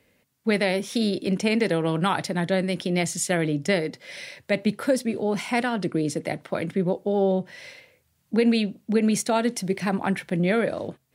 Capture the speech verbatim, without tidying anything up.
whether he intended it or not, and I don't think he necessarily did. But because we all had our degrees at that point, we were all, when we when we started to become entrepreneurial,